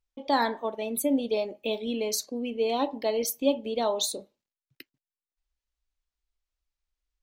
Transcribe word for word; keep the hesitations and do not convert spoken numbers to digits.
Bertan ordaintzen diren egile eskubideak garestiak dira oso.